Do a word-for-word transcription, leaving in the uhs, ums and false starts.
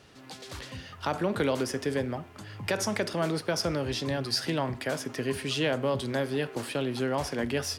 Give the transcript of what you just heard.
Rappelons que lors de cet événement, quatre cent quatre-vingt-douze personnes originaires du Sri Lanka s'étaient réfugiées à bord du navire pour fuir les violences et la guerre civile.